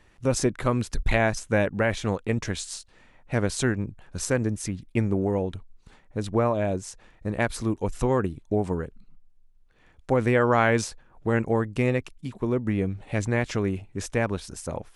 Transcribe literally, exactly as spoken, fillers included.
Thus it comes to pass that rational interests have a certain ascendancy in the world, as well as an absolute authority over it. For they arise where an organic equilibrium has naturally established itself.